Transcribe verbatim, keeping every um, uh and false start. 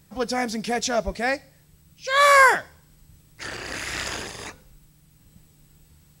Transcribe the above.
couple of times and catch up, okay? Sure!